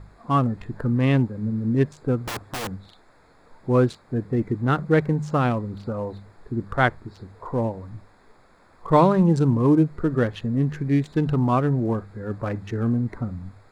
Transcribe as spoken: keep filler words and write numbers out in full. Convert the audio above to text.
honor to command them in the midst of their foes, was that they could not reconcile themselves to the practice of crawling. Crawling is a mode of progression introduced into modern warfare by German cunning.